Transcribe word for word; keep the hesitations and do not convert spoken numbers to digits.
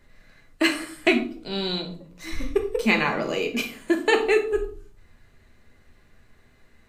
mm, cannot relate.